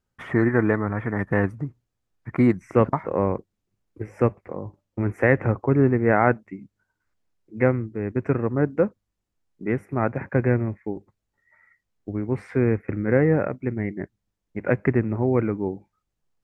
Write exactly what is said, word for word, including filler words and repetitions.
الشريرة اللي هي ملهاش انعكاس دي. اكيد بالظبط صح. اه. بالظبط اه، ومن ساعتها كل اللي بيعدي جنب بيت الرماد ده بيسمع ضحكة جاية من فوق، وبيبص في المراية قبل ما ينام يتأكد إن هو اللي جوه.